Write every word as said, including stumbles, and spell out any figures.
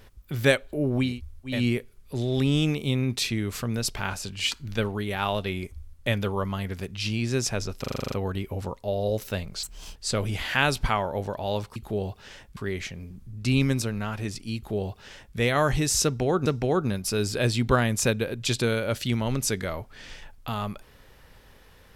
that we we and, lean into from this passage the reality and the reminder that Jesus has authority over all things. So he has power over all of equal creation. Demons are not his equal. They are his subordinates, as, as you, Brian, said just a, a few moments ago. Um,